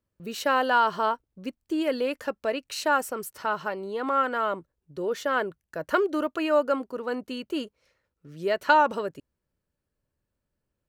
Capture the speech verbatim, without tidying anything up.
विशालाः वित्तीयलेखपरीक्षासंस्थाः नियमानां दोषान् कथं दुरुपयोगं कुर्वन्तीति व्यथा भवति।